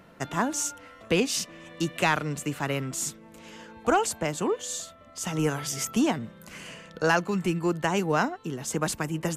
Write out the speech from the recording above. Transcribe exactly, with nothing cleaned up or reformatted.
vegetals, peix i carns diferents. Però els pèsols se li resistien. L'alt contingut d'aigua i les seves petites